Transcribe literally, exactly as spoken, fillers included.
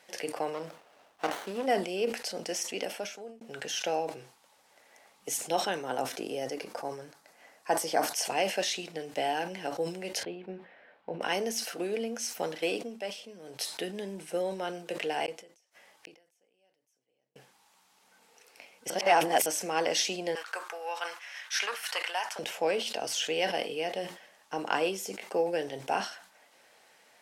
gekommen, hat viel erlebt und ist wieder verschwunden, gestorben. Ist noch einmal auf die Erde gekommen, hat sich auf zwei verschiedenen Bergen herumgetrieben, um eines Frühlings von Regenbächen und dünnen Würmern begleitet, wieder zur Erde zu werden. Ist er erstes Mal erschienen, geboren, schlüpfte glatt und feucht aus schwerer Erde am eisig gurgelnden Bach,